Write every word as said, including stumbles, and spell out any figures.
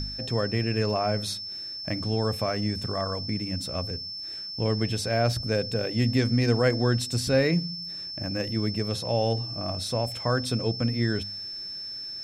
to our day-to-day lives and glorify you through our obedience of it. Lord, we just ask that uh, you'd give me the right words to say and that you would give us all uh, soft hearts and open ears